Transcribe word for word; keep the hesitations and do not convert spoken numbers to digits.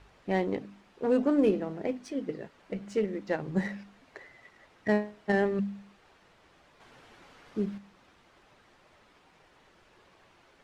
Yani uygun değil ona. Etçil biri. Etçil bir canlı. Emm, hı.